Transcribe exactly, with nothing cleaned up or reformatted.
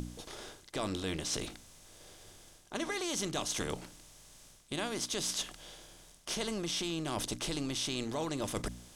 gun lunacy. And it really is industrial. You know, it's just killing machine after killing machine, rolling off a